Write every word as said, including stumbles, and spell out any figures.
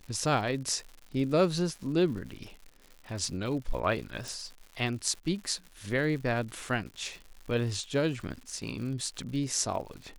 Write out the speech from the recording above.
Besides, he loves his liberty, has no politeness, and speaks very bad French, but his judgment seems to be solid.